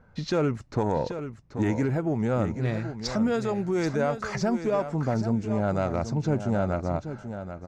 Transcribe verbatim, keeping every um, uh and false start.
시절부터, 시절부터 얘기를 해보면, 얘기를 네. 해보면 참여정부에 네. 대한 참여정부에 가장 뼈아픈 반성 중에 하나가 성찰 중에 하나가, 성찰 중에 하나가